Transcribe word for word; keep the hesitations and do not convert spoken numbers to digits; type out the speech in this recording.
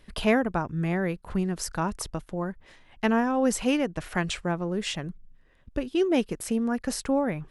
cared about Mary, Queen of Scots, before, and I always hated the French Revolution. But you make it seem like a story.